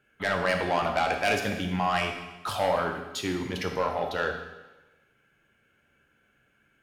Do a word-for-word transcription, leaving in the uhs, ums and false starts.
going to ramble on about it. That is going to be my card to Mister Berhalter.